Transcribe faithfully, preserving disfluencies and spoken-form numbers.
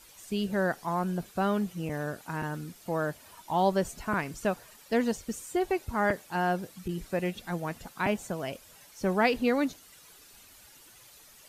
see her on the phone here um, for all this time. So there's a specific part of the footage I want to isolate. So right here, when